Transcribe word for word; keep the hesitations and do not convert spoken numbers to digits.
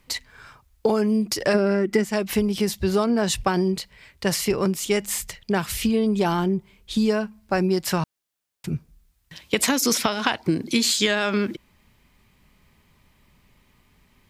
Und äh, deshalb finde ich es besonders spannend, dass wir uns jetzt nach vielen Jahren hier bei mir zu Hause treffen. Jetzt hast du es verraten. Ich... Ähm